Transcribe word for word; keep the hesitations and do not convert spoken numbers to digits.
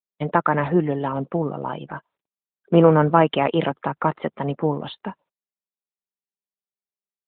Takana hyllyllä on pullolaiva. Minun on vaikea irrottaa katsettani pullosta.